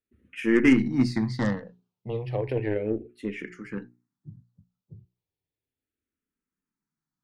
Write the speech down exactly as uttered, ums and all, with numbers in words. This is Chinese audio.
直隶义兴县人，明朝政治人物、进士出身。